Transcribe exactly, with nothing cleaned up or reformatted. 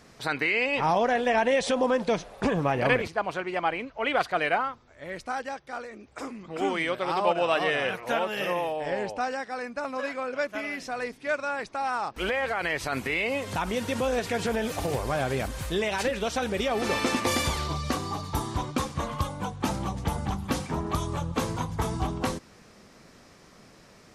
Santi. Ahora en Leganés son momentos... Vaya, revisitamos el Villamarín. Oliva Escalera. Está ya calentando. Uy, otro que tuvo boda ayer. Otro. Está ya calentando, digo, el Betis. A la izquierda está Leganés, Santi. También tiempo de descanso en el... Oh, vaya día. Leganés dos, Almería uno.